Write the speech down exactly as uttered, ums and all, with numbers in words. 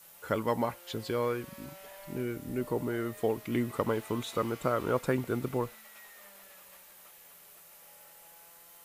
själva matchen. Så jag, nu, nu kommer ju folk lyncha mig fullständigt här. Men jag tänkte inte på det.